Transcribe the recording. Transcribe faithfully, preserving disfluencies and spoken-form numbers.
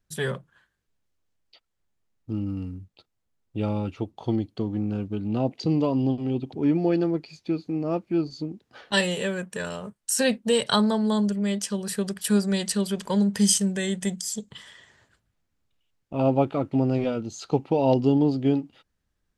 Yazıyor. Hmm. Ya çok komikti o günler böyle. Ne yaptığını da anlamıyorduk. Oyun mu oynamak istiyorsun? Ne yapıyorsun? Ay evet ya. Sürekli anlamlandırmaya çalışıyorduk, çözmeye çalışıyorduk. Onun peşindeydik. Aa bak aklıma ne geldi. Scope'u aldığımız gün